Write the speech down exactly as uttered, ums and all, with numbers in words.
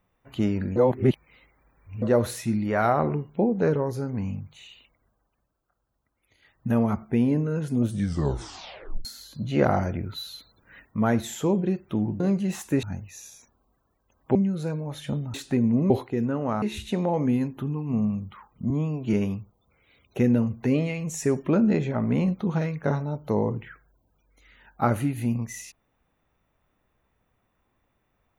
que de auxiliá-lo poderosamente, não apenas nos desafios diários, mas sobretudo grandes testemunhos emocionais, testemunhos, porque não há neste momento no mundo ninguém que não tenha em seu planejamento reencarnatório a vivência